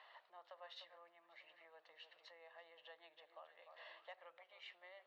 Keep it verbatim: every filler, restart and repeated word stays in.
no to właściwie uniemożliwiło tej sztuce jeżdżenie gdziekolwiek. Jak robiliśmy